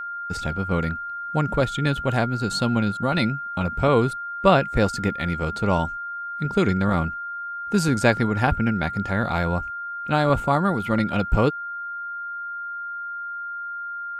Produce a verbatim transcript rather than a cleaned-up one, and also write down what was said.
this type of voting. One question is, what happens if someone is running unopposed but fails to get any votes at all, including their own? This is exactly what happened in McIntyre, Iowa. An Iowa farmer was running unopposed